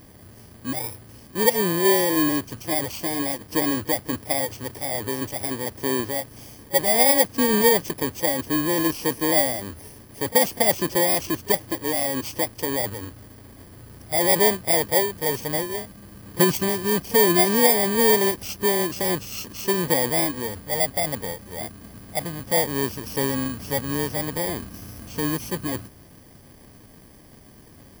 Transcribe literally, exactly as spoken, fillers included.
meh. You don't really need to try to sound like Johnny Depp in Pirates of the Caribbean to handle a cruiser, but there are a few nautical terms we really should learn. So the best person to ask is definitely our instructor, Evan. Hey Evan, hello, pleased to meet you. Pleased to meet you too. Now you're a really experienced old seabird, aren't you? Well, I've been a bit, right? I've been thirty years at sea and seven years on the boat, so you should know